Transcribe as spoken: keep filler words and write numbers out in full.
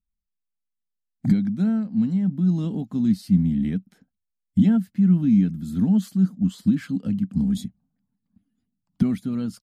Когда мне было около семи лет, я впервые от взрослых услышал о гипнозе. То, что рассказывают